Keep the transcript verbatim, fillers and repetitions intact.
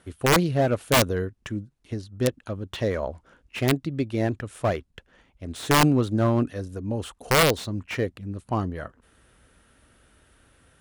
Before he had a feather to his bit of a tail, Chanty began to fight, and soon was known as the most quarrelsome chick in the farmyard.